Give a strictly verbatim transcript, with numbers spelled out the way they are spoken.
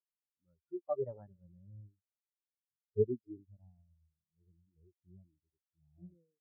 뭐 술법이라고 하는 거는 죄를 지은 사람에게는 매우 중요한 일이겠지만 네.